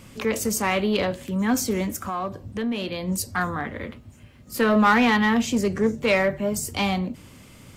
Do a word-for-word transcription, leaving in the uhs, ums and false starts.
secret society of female students called the Maidens are murdered. So Mariana, she's a group therapist, and